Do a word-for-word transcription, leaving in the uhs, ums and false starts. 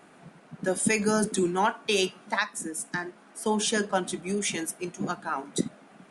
The figures do not take taxes and social contributions into account.